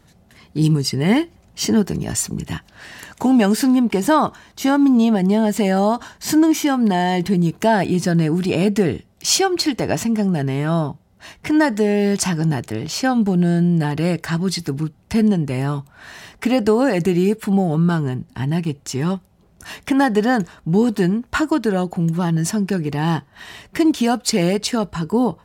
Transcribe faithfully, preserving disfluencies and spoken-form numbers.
이무진의 신호등이었습니다. 공명숙님께서 주현미님 안녕하세요. 수능시험날 되니까 예전에 우리 애들 시험 칠 때가 생각나네요. 큰아들 작은아들 시험 보는 날에 가보지도 못했는데요. 그래도 애들이 부모 원망은 안 하겠지요. 큰아들은 뭐든 파고들어 공부하는 성격이라 큰 기업체에 취업하고